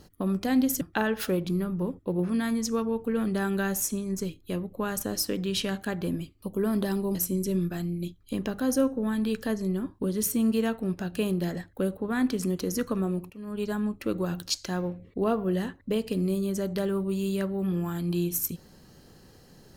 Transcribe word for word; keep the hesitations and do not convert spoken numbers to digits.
Omutandisi Alfred Nobel obuvunaanyizibwa bw'okulonda ng'asinze yabukwasa Swedish Academy okulonda ng'asinze mu banne. Empaka z'okuwandiika zino we zisingira ku mpaka endala kwe kuba nti zino tezikoma mu kutunuulira mutwe gwa kitabo wabula beekenneenyeza ddala obuyiiya bw'omuwandiisi.